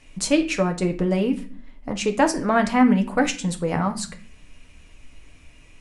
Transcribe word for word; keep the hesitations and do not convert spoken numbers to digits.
A teacher, I do believe, and she doesn't mind how many questions we ask.